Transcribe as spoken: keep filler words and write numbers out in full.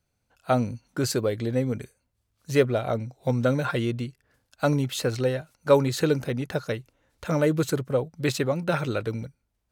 आं गोसो बायग्लिनाय मोनो, जेब्ला आं हमदांनो हायो दि आंनि फिसाज्लाया गावनि सोलोंथायनि थाखाय थांनाय बोसोरफ्राव बेसेबां दाहार लादोंमोन।